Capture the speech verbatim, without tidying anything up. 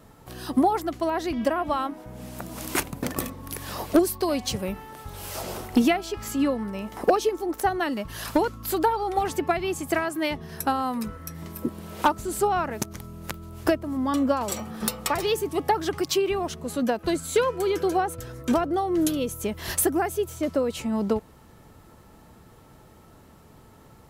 Можно положить дрова. Устойчивый. Ящик съемный. Очень функциональный. Вот сюда вы можете повесить разные э, аксессуары к этому мангалу. Повесить вот так же кочережку сюда. То есть все будет у вас в одном месте. Согласитесь, это очень удобно.